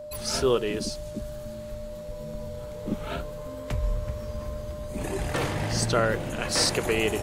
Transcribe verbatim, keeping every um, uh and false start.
facilities. Start excavating.